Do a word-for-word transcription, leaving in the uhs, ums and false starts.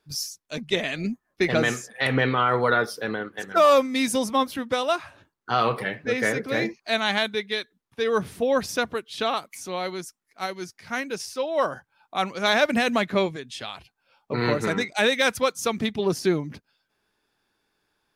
again because M M R. What else? M M R. So measles, mumps, rubella. Oh, okay. Basically, okay, okay. And I had to get. They were four separate shots, so I was I was kind of sore. On I haven't had my COVID shot, of mm-hmm. course. I think I think that's what some people assumed.